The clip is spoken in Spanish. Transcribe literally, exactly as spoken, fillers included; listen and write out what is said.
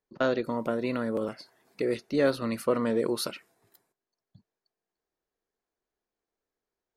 padre como padrino de bodas, que vestía su uniforme de húsar.